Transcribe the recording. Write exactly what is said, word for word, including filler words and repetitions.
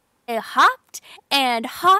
It hopped and hopped